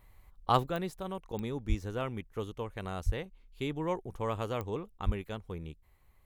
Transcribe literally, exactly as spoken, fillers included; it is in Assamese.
আফগানিস্তানত কমেও বিশ হাজাৰ মিত্ৰজোঁটৰ সেনা আছে, সেইবোৰৰ ওঠৰ হাজাৰ হ'ল আমেৰিকান সৈনিক।